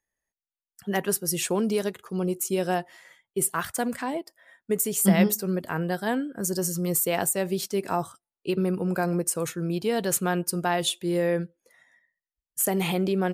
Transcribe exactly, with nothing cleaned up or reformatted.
Und etwas, was ich schon direkt kommuniziere, ist Achtsamkeit mit sich selbst mhm. und mit anderen. Also das ist mir sehr, sehr wichtig, auch eben im Umgang mit Social Media, dass man zum Beispiel sein Handy man